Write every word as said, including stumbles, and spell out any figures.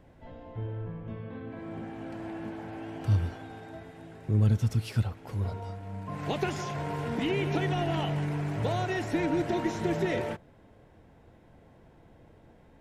多分生まれた時からこうなんだ。私 B タイマーはバーレ政府特使として